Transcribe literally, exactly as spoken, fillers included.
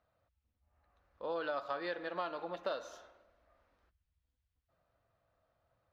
Hola Javier, mi hermano, ¿cómo estás?